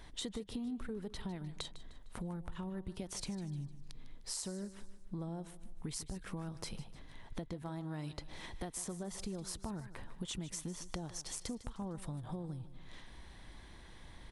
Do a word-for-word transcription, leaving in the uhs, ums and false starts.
Should the king prove a tyrant, for power begets tyranny, serve, love, respect royalty, that divine right, that celestial spark which makes this dust still powerful and holy.